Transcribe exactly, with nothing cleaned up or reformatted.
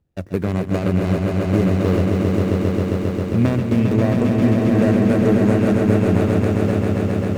Yapılan atlarından yeni koyun. Men inqilabın ülkelerinde bölümlerden